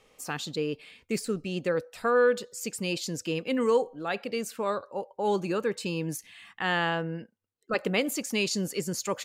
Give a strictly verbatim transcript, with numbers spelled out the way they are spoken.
Saturday. This will be their third Six Nations game in a row, like it is for all the other teams. Um, like the men's Six Nations isn't structured